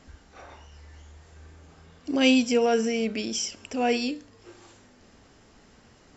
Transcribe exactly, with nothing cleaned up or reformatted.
мои дела заебись твои